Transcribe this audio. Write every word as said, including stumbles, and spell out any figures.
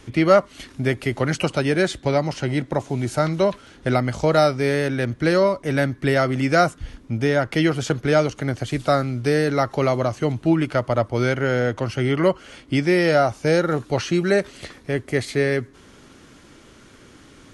de que con estos talleres podamos seguir profundizando en la mejora del empleo, en la empleabilidad de aquellos desempleados que necesitan de la colaboración pública para poder eh, conseguirlo y de hacer posible eh, que se